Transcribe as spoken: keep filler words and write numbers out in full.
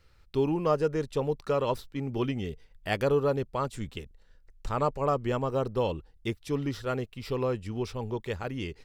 তরুণ আজাদের চমৎকার off spin বোলিংয়ে এগারো রানে পাঁচ উইকেট। থানাপাড়া ব্যায়ামাগার দল একচল্লিশ রানে কিশলয় যুব সংঘকে হারিয়ে